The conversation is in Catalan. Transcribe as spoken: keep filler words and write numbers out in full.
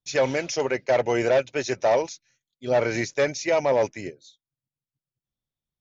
especialment sobre carbohidrats vegetals i la resistència a malalties.